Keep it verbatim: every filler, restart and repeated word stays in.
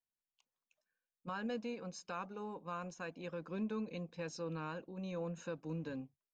Malmedy und Stablo waren seit ihrer Gründung in Personalunion verbunden.